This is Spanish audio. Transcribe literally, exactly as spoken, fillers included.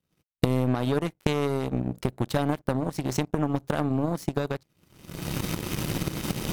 eh, mayores que, que escuchaban harta música y siempre nos mostraban música, ¿cachai?